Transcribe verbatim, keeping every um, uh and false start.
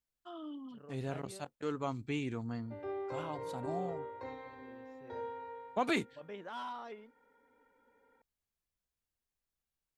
Era Rosario, Rosario el vampiro, men. Causa, no. puede ser. ¡Vampi! One Piece, ¡ay!